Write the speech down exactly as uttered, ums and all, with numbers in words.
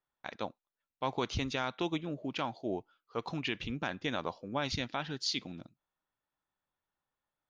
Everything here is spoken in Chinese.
改动，包括添加多个用户账户和控制平板电脑的红外线发射器功能。